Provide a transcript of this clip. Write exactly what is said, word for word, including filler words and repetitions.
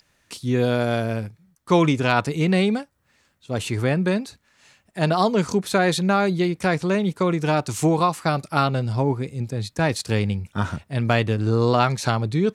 je koolhydraten innemen, zoals je gewend bent. En de andere groep zei ze, nou, je, je krijgt alleen je koolhydraten voorafgaand aan een hoge intensiteitstraining. Aha. En bij de langzame duur,